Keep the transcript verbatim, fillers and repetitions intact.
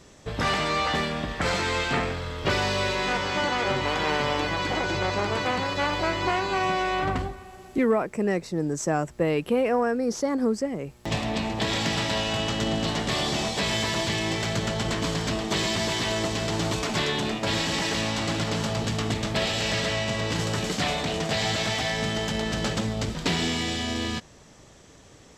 Your rock connection in the South Bay, K O M E San Jose.